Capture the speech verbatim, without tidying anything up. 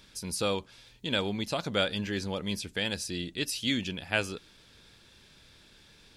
And so, you know, when we talk about injuries and what it means for fantasy, it's huge, and it has